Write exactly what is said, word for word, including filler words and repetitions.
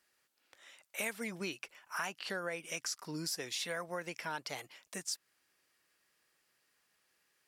Every week, I curate exclusive, share-worthy content that's